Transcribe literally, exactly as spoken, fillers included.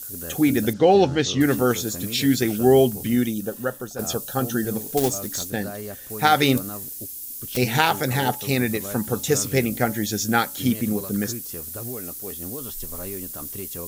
tweeted, "The goal of Miss Universe is to choose a world beauty that represents her country to the fullest extent. Having a half and half candidate from participating countries is not keeping with the Miss."